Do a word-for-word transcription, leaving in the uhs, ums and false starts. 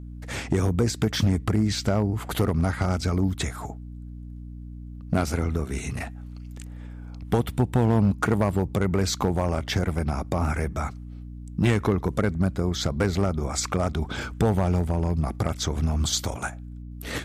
Jeho bezpečný prístav, v ktorom nachádzal útechu. Nazrel do Víne. Pod popolom krvavo prebleskovala červená pahreba. Niekoľko predmetov sa bez ľadu a skladu povaľovalo na pracovnom stole.